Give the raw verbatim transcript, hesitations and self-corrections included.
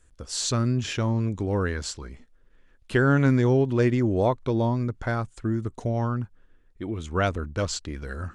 The sun shone gloriously. Karen and the old lady walked along the path through the corn. It was rather dusty there.